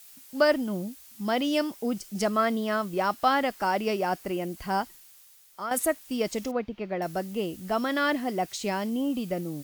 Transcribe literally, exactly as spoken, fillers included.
ಅಕ್ಬರ್‌ನು ಮರಿಯಂ-ಉಜ್-ಜಮಾನಿಯ ವ್ಯಾಪಾರ ಕಾರ್ಯಯಾತ್ರೆಯಂಥ ಆಸಕ್ತಿಯ ಚಟುವಟಿಕೆಗಳ ಬಗ್ಗೆ ಗಮನಾರ್ಹ ಲಕ್ಷ್ಯ ನೀಡಿದನು.